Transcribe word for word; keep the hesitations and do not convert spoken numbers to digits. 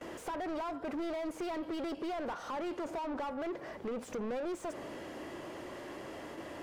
Sudden love between N C and P D P and the hurry to form government leads to many suspicions.